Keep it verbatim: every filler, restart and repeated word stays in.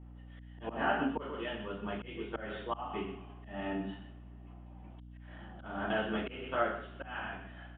And what happened towards the end was my gait was very sloppy, and uh, as my gait started to sag,